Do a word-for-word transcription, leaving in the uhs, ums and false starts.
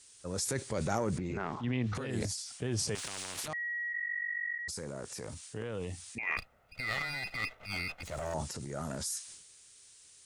realistic, but that would be. No. You mean Biz? Biz say Tomo. No, say that too. Really? Yeah. At all, to be honest.